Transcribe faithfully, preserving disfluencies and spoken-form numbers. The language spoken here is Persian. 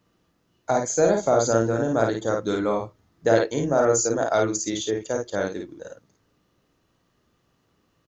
اکثر فرزندان ملک عبدالله در این مراسم عروسی شرکت کرده بودند.